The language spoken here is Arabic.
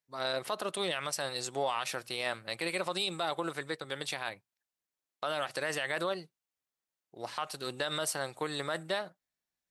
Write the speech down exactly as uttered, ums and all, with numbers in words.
بقى فترة طويلة يعني مثلا أسبوع عشر أيام، يعني كده كده فاضيين بقى كله في البيت ما بيعملش حاجة. فأنا رحت رازع جدول وحاطط قدام مثلا كل مادة